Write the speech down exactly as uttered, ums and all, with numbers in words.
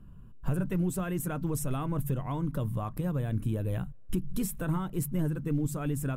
हज़रत मूसा अलैहिस्सलातु वस्सलाम और फ़िरऔन का वाक़या बयान किया गया कि किस तरह इसने हज़रत मूसा अलैहिस्सलातु